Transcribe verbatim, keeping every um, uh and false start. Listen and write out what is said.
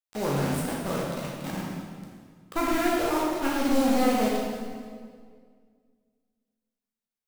åländska förtecken. På grund av att det var väldigt